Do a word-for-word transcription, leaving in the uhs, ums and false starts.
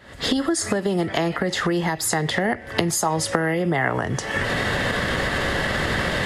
He was living in Anchorage Rehab Center in Salisbury, Maryland.